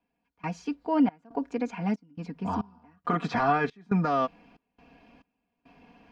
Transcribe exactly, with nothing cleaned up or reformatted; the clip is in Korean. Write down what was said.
다 씻고 나서 꼭지를 잘라주는 게 좋겠습니다. 아, 그렇게 잘 씻은 다음